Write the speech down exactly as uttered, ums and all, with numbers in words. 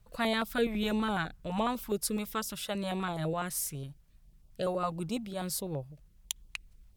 kwan afa wiem a ɔmanfo tumi fa so hwɛ nneɛma a ɛwɔ ase. Ɛwɔ agodibea nso wɔ hɔ.